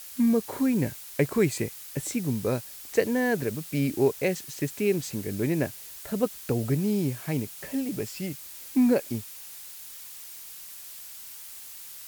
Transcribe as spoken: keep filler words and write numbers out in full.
ꯃꯈꯣꯏꯅ ꯑꯩꯈꯣꯏꯁꯦ ꯑꯁꯤꯒꯨꯝꯕ ꯆꯠꯅꯗ꯭ꯔꯕ ꯄꯤ. ꯑꯣ. ꯑꯦꯁ. ꯁꯤꯁꯇꯦꯝꯁꯤꯡꯒ ꯂꯣꯏꯅꯅ ꯊꯕꯛ ꯇꯧꯒꯅꯤ ꯍꯥꯏꯅ ꯈꯜꯂꯤꯕꯁꯤ ꯉꯛꯏ꯫